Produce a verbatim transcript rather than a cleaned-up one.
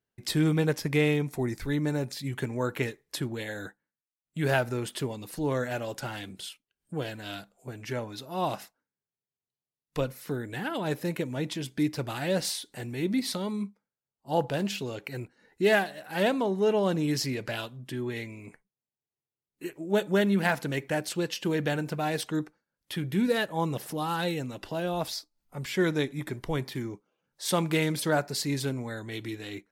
two minutes a game, forty-three minutes, you can work it to where you have those two on the floor at all times when uh, when Joe is off. But for now, I think it might just be Tobias and maybe some all bench look. And yeah, I am a little uneasy about doing when, when you have to make that switch to a Ben and Tobias group. To do that on the fly in the playoffs, I'm sure that you can point to some games throughout the season where maybe they